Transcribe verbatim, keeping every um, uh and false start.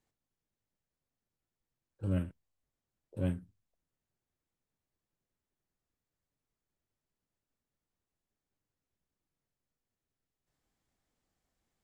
تمام. تمام.